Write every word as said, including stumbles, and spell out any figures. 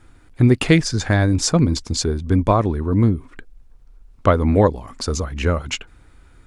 and the cases had in some instances been bodily removed, by the Morlocks as I judged.